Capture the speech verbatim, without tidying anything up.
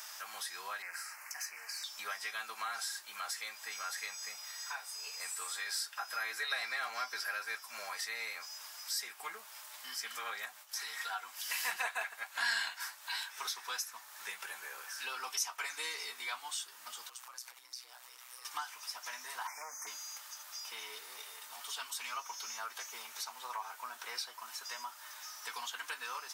Hemos sido varias. Así es. Y van llegando más y más gente y más gente. Así es. Entonces, a través de la M vamos a empezar a hacer como ese círculo, uh-huh. ¿cierto, Fabián? Sí, claro. Por supuesto. De emprendedores. Lo, lo que se aprende, digamos, nosotros por experiencia, es más lo que se aprende de la gente. Que nosotros hemos tenido la oportunidad ahorita que empezamos a trabajar con la empresa y con este tema de conocer emprendedores.